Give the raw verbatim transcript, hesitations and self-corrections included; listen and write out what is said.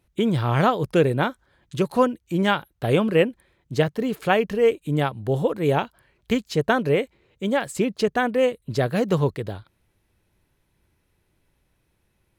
ᱤᱧ ᱦᱟᱦᱟᱲᱟ ᱩᱛᱟᱹᱨ ᱮᱱᱟ ᱡᱚᱠᱷᱚᱱ ᱤᱧᱟᱹᱜ ᱛᱟᱭᱚᱢ ᱨᱮᱱ ᱡᱟᱹᱛᱨᱤ ᱯᱷᱞᱟᱭᱤᱴ ᱨᱮ ᱤᱧᱟᱹᱜ ᱵᱚᱦᱚᱜ ᱨᱮᱭᱟᱜ ᱴᱷᱤᱠ ᱪᱮᱛᱟᱱ ᱨᱮ ᱤᱧᱟᱹᱜ ᱥᱤᱴ ᱪᱮᱛᱟᱱ ᱨᱮ ᱡᱟᱭᱜᱟᱭ ᱫᱚᱦᱚ ᱠᱮᱫᱟ ᱾